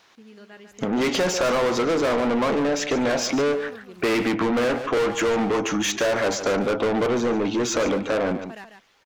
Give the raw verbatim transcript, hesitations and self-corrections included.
یکی از سرآغازات زمان ما این است که نسل بیبی بومر پر جنب و جوش‌تر هستند و دنبال زندگی سالم‌ترند.